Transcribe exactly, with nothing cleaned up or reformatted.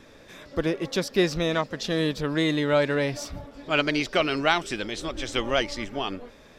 But it, it just gives me an opportunity to really ride a race. Well, I mean, he's gone and routed them. It's not just a race, he's won.